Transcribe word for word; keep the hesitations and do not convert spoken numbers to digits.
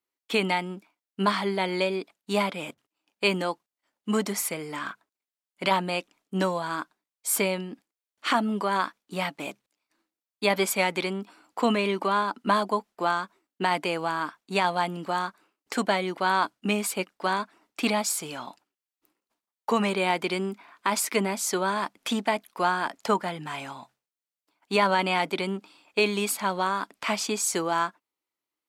게난, 마할랄렐, 야렛, 에녹, 무두셀라, 라멕, 노아, 셈, 함과 야벳. 야벳의 아들은 고멜과 마곡과 마대와 야완과 두발과 메색과 디라스요. 고멜의 아들은 아스그나스와 디밧과 도갈마요. 야완의 아들은 엘리사와 다시스와